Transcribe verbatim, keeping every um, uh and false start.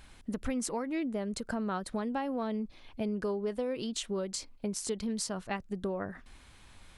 The prince ordered them to come out one by one and go whither each would, and stood himself at the door.